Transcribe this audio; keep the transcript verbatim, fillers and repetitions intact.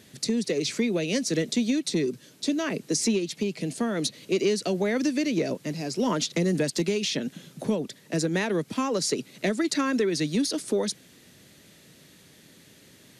Tuesday's freeway incident to YouTube. Tonight, the C H P confirms it is aware of the video and has launched an investigation. Quote, as a matter of policy, every time there is a use of force